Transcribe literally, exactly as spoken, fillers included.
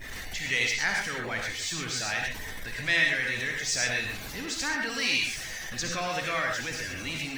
Two days after Whiter's suicide, the commander editor decided it was time to leave and took all the guards with him, leaving